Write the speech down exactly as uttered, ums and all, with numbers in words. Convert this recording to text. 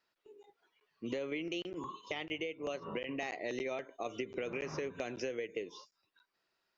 The winning candidate was Brenda Elliott of the Progressive Conservatives.